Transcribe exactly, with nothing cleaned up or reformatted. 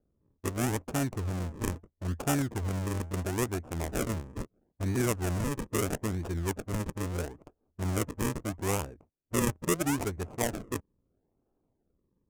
But we returned to him and said, Returning to him we have been delivered from our enemies, and we have removed their sins and looked into the Lord, and let these be glad. The activities of the prophet